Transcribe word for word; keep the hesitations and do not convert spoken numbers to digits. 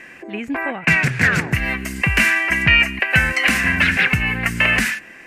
Lesen vor.